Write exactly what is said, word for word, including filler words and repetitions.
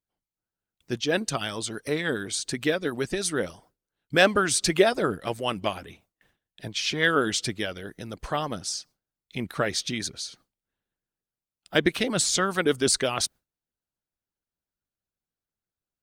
The Gentiles are heirs together with Israel, members together of one body, and sharers together in the promise in Christ Jesus. I became a servant of this gospel